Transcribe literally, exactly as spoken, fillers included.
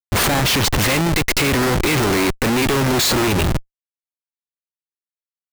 fascist then dictator of Italy, Benito Mussolini.